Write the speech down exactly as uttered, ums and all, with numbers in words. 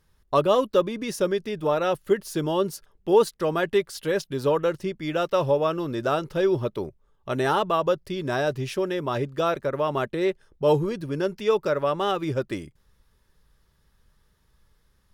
અગાઉ તબીબી સમિતિ દ્વારા ફિટ્ઝસિમોન્સ પોસ્ટ ટ્રોમેટિક સ્ટ્રેસ ડિસઓર્ડરથી પીડાતા હોવાનું નિદાન થયું હતું અને આ બાબતથી ન્યાયાધીશોને માહિતગાર કરવા માટે બહુવિધ વિનંતીઓ કરવામાં આવી હતી.